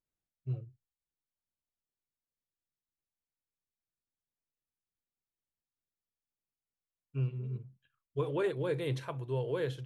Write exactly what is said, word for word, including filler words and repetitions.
嗯嗯嗯嗯，我我也我也跟你差不多，我也是